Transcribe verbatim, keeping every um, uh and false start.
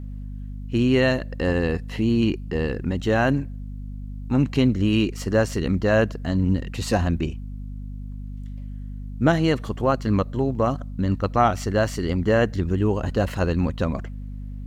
هي في مجال ممكن لسلاسل الإمداد أن تساهم به. ما هي الخطوات المطلوبة من قطاع سلاسل الإمداد لبلوغ أهداف هذا المؤتمر؟